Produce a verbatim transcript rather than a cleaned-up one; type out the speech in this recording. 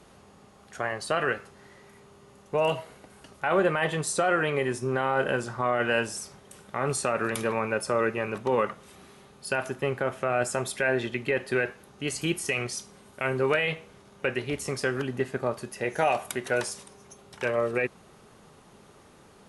try and solder it. Well, I would imagine soldering it is not as hard as unsoldering the one that's already on the board. So I have to think of uh, some strategy to get to it. These heat sinks are in the way, but the heat sinks are really difficult to take off because they're already